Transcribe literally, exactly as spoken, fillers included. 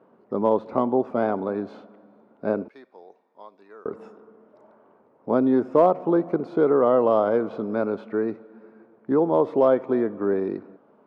the most humble families and people on the earth. When you thoughtfully consider our lives and ministry, you'll most likely agree